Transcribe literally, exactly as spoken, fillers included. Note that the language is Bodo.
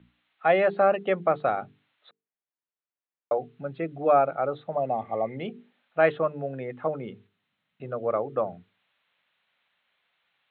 आइ एस आर केम्पासआ मोनसे गुवार आरो समायना हालामनि रायसन मुंनि थावनि श्रीनगराव दं।